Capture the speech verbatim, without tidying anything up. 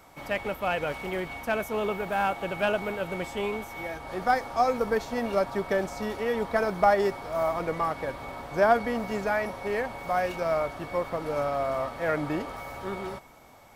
Tecnofiber, can you tell us a little bit about the development of the machines? Yes. In fact, all the machines that you can see here, you cannot buy it uh, on the market. They have been designed here by the people from the R and D. Mm-hmm.